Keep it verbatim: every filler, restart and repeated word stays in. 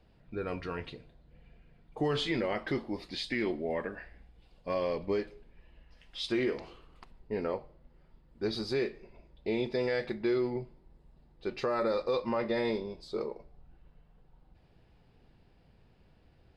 that I'm drinking. Of course, you know, I cook with distilled water, uh, but still, you know, this is it. Anything I could do to try to up my game, so.